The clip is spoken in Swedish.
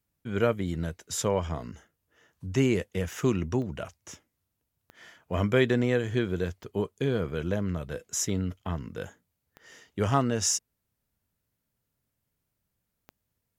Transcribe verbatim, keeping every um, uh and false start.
Ur ravinet sa han: det är fullbordat. Och han böjde ner huvudet och överlämnade sin ande. Johannes